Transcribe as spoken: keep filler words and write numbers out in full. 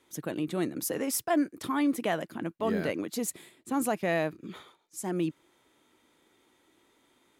subsequently joined them. So they spent time together kind of bonding, yeah. which is sounds like a semi